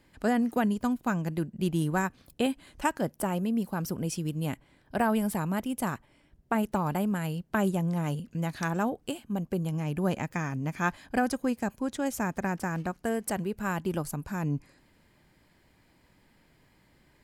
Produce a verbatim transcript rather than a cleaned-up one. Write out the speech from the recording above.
เพราะฉะนั้นวันนี้ต้องฟังกันดูดีๆว่าเอ๊ะถ้าเกิดใจไม่มีความสุขในชีวิตเนี่ยเรายังสามารถที่จะไปต่อได้ไหมไปยังไงนะคะแล้วเอ๊ะมันเป็นยังไงด้วยอาการนะคะเราจะคุยกับผู้ช่วยศาสตราจารย์ดรจันวิภา ดิโลกสัมพันธ์